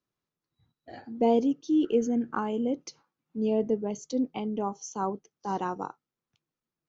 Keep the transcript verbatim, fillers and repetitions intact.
Bairiki is an islet near the western end of South Tarawa.